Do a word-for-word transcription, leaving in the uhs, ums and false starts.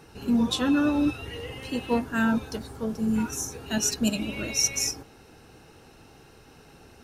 In general, people have difficulties estimating risks.